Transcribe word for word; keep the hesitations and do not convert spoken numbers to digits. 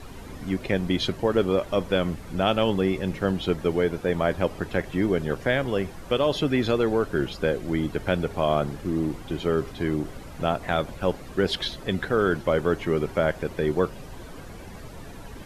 you can be supportive of them not only in terms of the way that they might help protect you and your family, but also these other workers that we depend upon who deserve to not have health risks incurred by virtue of the fact that they work